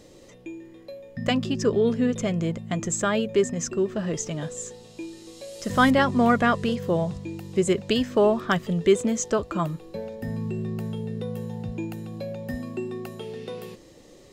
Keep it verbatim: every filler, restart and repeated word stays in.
Thank you to all who attended and to Said Business School for hosting us. To find out more about B four, visit b four dash business dot com.